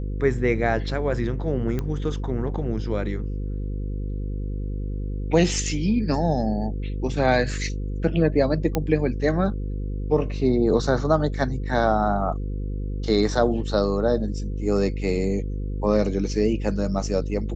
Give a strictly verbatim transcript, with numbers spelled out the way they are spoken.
pues de gacha o así son como muy injustos con uno como usuario. Pues sí, no. O sea, es relativamente complejo el tema porque, o sea, es una mecánica que es abusadora en el sentido de que, joder, yo le estoy dedicando demasiado tiempo